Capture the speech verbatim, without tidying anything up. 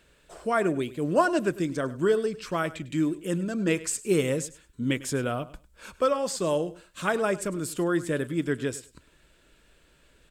quite a week. And one of the things I really try to do in the mix is mix it up, but also highlight some of the stories that have either just